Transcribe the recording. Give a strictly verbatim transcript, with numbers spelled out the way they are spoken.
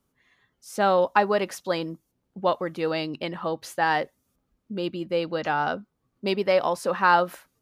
So I would explain what we're doing in hopes that maybe they would, uh, maybe they also have